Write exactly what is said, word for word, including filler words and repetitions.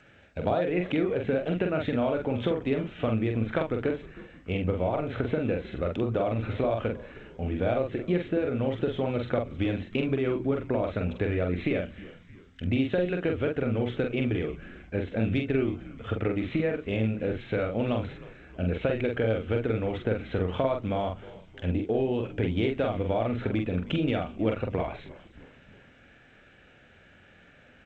BioRescue is 'n internasionale konsortium van wetenskaplikes en bewaringsgesindes wat ook daarin geslaag het om die wêreld se eerste renosterswangerskap weens embryo-oorplasing te realiseer. Die suidelike wit renoster embryo is in vitro geproduseer en is uh, onlangs in 'n suidelike wit renoster surrogaatma in die Ol Pejeta bewaringsgebied in Kenia oorgeplaas.